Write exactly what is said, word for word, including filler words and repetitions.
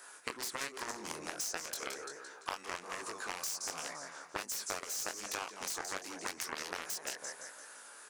It was very gloomy in that cemetery, under an overcast sky, whence fell a semi-darkness already wintry in aspect.